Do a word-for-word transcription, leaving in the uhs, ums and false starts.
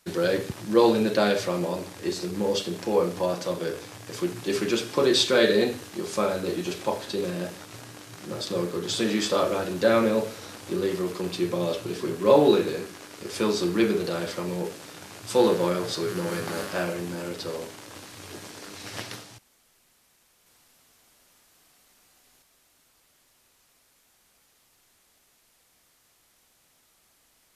Brake, rolling the diaphragm on is the most important part of it. If we, if we just put it straight in, you'll find that you're just pocketing air, and that's no good. As soon as you start riding downhill, your lever will come to your bars, but if we roll it in, it fills the rib of the diaphragm up full of oil, so we've no air in there at all.